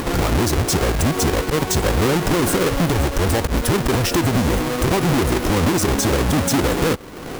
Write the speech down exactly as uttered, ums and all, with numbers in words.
Maison tiret tout tiret hors tiret noël point f r ou dans vos points de vente habituels pour acheter vos billets. w w w point maison tiret tout tiret hors